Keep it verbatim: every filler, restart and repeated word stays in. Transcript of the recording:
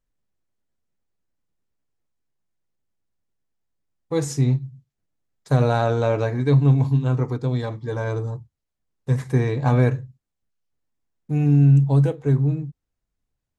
Pues sí, o sea, la, la verdad que tengo una, una respuesta muy amplia, la verdad. Este, a ver, mm, otra pregunta.